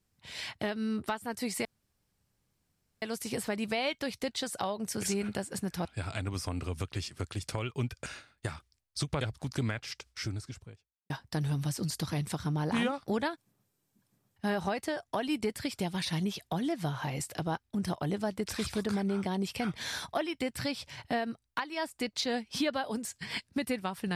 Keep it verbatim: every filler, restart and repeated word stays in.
Ähm, was natürlich sehr lustig ist, weil die Welt durch Ditches Augen zu sehen, das ist eine tolle. Ja, eine besondere, wirklich, wirklich toll. Und ja, super, ihr habt gut gematcht. Schönes Gespräch. Ja, dann hören wir es uns doch einfach mal an, ja. Oder? Äh, heute Olli Dittrich, der wahrscheinlich Oliver heißt, aber unter Oliver Dittrich würde man den gar nicht kennen. Olli Dittrich, ähm, alias Ditsche, hier bei uns mit den Waffeln.